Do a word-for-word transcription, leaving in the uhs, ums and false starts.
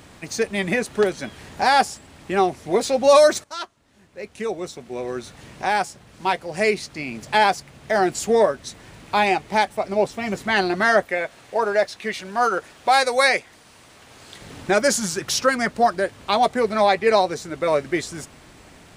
He's sitting in his prison. Ask, you know, whistleblowers. They kill whistleblowers. Ask Michael Hastings. Ask Aaron Swartz. I am Pat Fudge, the most famous man in America, ordered execution murder. By the way, now this is extremely important that I want people to know I did all this in the belly of the beast. This